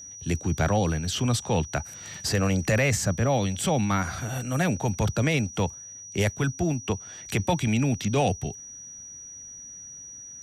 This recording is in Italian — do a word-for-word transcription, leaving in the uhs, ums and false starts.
le cui parole nessuno ascolta, se non interessa però, insomma, non è un comportamento. E a quel punto che pochi minuti dopo